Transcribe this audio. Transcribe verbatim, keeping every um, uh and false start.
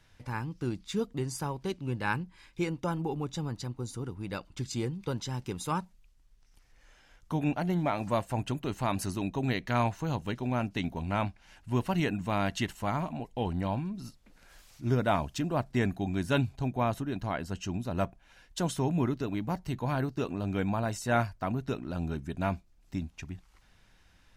Tháng từ trước đến sau Tết Nguyên đán, hiện toàn bộ một trăm phần trăm quân số được huy động trực chiến, tuần tra kiểm soát. Cục An ninh mạng và Phòng chống tội phạm sử dụng công nghệ cao phối hợp với Công an tỉnh Quảng Nam vừa phát hiện và triệt phá một ổ nhóm lừa đảo chiếm đoạt tiền của người dân thông qua số điện thoại do chúng giả lập. Trong số mười đối tượng bị bắt thì có hai đối tượng là người Malaysia, tám đối tượng là người Việt Nam. Tin cho biết.